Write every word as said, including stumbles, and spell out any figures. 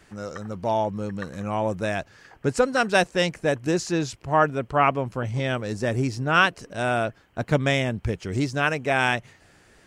and the, and the ball movement and all of that. But sometimes I think that this is part of the problem for him, is that he's not uh, a command pitcher. He's not a guy